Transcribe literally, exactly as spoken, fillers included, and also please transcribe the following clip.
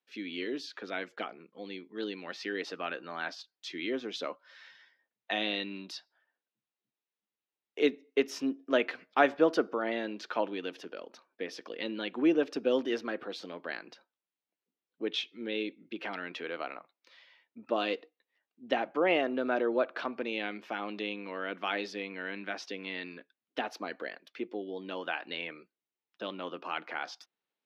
few years because I've gotten only really more serious about it in the last two years or so. And it it's like I've built a brand called We Live to Build, basically. And like We Live to Build is my personal brand, which may be counterintuitive, I don't know. But that brand, no matter what company I'm founding or advising or investing in, that's my brand. People will know that name. They'll know the podcast.